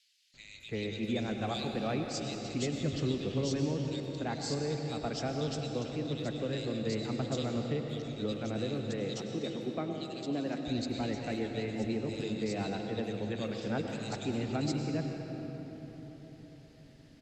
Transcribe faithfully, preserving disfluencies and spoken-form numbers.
que irían al trabajo, pero hay silencio absoluto. Solo vemos tractores aparcados, doscientos tractores, donde han pasado la noche los ganaderos de Asturias. Ocupan una de las principales calles de Oviedo, frente a la sede del gobierno regional, a quienes van dirigidas